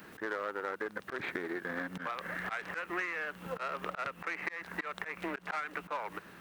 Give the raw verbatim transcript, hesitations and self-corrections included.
you know, that I didn't appreciate it. And well, I certainly uh, uh, appreciate your taking the time to call me.